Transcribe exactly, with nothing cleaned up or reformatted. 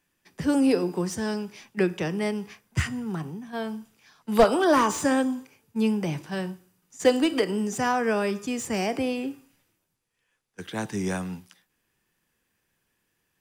Thương hiệu của Sơn được trở nên thanh mảnh hơn. Vẫn là Sơn nhưng đẹp hơn. Sơn quyết định sao rồi? Chia sẻ đi. Thực ra thì um,